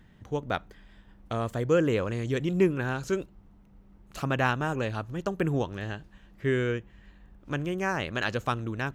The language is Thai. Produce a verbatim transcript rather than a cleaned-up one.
พวกแบบเอ่อไฟเบอร์เหลวอะไรเยอะนิดนึงนะฮะซึ่งธรรมดามากเลยครับไม่ต้องเป็นห่วงเลยฮะคือมันง่ายๆมันอาจจะฟังดูน่า